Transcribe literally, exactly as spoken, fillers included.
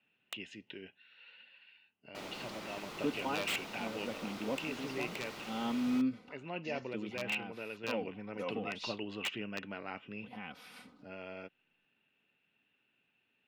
készítő szabadalmat adja az első távolból készüléket. Um, ez nagyjából ez az első have... modell, ez olyan oh, volt, mint amit tudod ilyen kalózos filmekben látni. Uh,